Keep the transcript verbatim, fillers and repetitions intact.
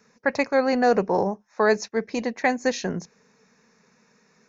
particularly notable for its repeated transitions.